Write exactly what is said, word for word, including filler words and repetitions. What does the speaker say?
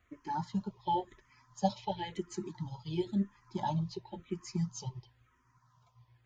wird dafür gebraucht, Sachverhalte zu ignorieren, die einem zu kompliziert sind.